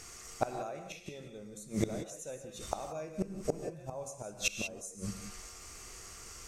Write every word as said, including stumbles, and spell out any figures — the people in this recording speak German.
Alleinstehende müssen gleichzeitig arbeiten und den Haushalt schmeißen.